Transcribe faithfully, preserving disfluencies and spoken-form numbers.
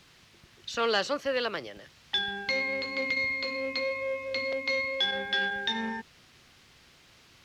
Son las once de la mañana.